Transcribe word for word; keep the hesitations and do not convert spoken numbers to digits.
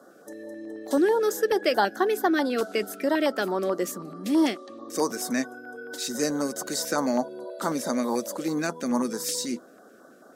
この世のすべてが神様によって作られたものですもんね。そうですね。自然の美しさも神様がお作りになったものですし、